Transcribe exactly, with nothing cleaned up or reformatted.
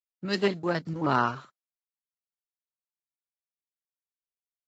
Modèle boîte noire.